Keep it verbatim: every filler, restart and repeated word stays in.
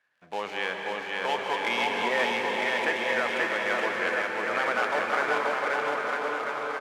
Božie, Božie, toľko ich je, všetky za všetky, to znamená odpredu, odpredu,